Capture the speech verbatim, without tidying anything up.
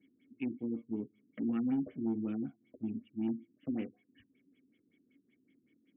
equal to one comma twenty-five.